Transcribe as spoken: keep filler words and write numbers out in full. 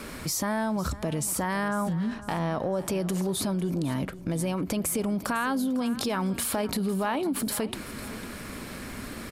a reparação uh, ou até a devolução do dinheiro. Mas é, tem que ser um caso em que há um defeito do bem, um defeito